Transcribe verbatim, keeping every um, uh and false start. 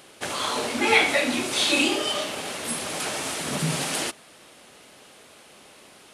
Oh man, are you kidding me?